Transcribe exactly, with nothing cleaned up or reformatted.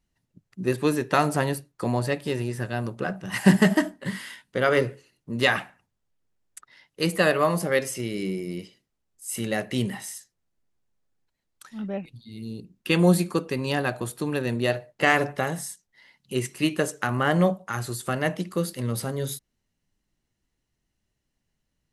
Después de tantos años, como sea, quiere seguir sacando plata. Pero a ver, ya. Esta, a ver, vamos a ver si, si le atinas. A ver. Y, ¿qué músico tenía la costumbre de enviar cartas escritas a mano a sus fanáticos en los años?